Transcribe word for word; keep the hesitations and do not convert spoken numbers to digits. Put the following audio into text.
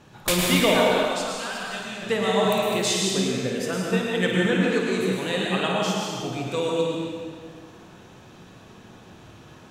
Contigo, tema hoy que es súper interesante. En el primer vídeo que hice con él hablamos un poquito